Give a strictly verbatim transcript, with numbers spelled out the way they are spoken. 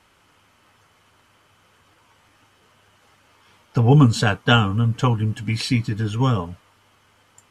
The woman sat down and told him to be seated as well.